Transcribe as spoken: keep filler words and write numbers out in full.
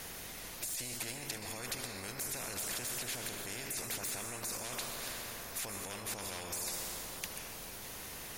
Sie ging dem heutigen Münster als christlicher Gebets- und Versammlungsort von Bonn voraus.